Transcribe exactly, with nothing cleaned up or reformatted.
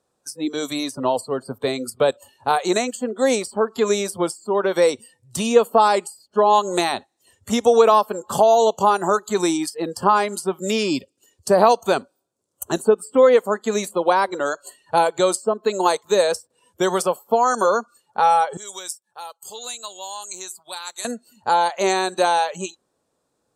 Disney movies and all sorts of things. But uh, in ancient Greece, Hercules was sort of a deified strongman. People would often call upon Hercules in times of need to help them. And so the story of Hercules the Wagoner uh, goes something like this. There was a farmer uh, who was uh, pulling along his wagon, uh, and uh, he